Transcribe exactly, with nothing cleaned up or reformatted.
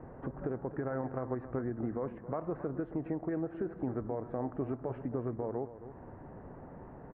które popierają Prawo i Sprawiedliwość. Bardzo serdecznie dziękujemy wszystkim wyborcom, którzy poszli do wyborów.